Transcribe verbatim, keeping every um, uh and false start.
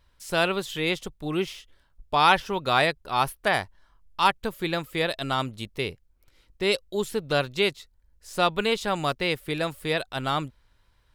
सर्वश्रेश्ठ पुरश पार्श्वगायक आस्तै अट्ठ फिल्मफेयर अनाम जित्ते, ते उस दर्जे च सभनें शा मते फिल्मफेयर अनाम